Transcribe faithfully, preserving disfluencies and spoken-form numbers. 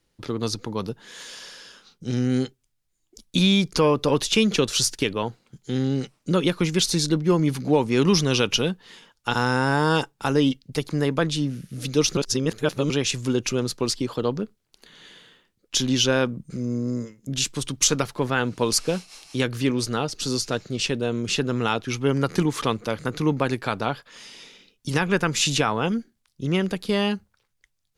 prognozy pogody. I to, to odcięcie od wszystkiego, no jakoś, wiesz, coś zrobiło mi w głowie, różne rzeczy, a, ale takim najbardziej widocznym jest, że ja się wyleczyłem z polskiej choroby, czyli że mm, gdzieś po prostu przedawkowałem Polskę, jak wielu z nas, przez ostatnie siedem lat. Już byłem na tylu frontach, na tylu barykadach i nagle tam siedziałem i miałem takie,